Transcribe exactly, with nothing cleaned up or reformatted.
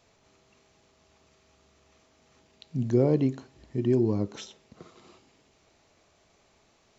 гарик релакс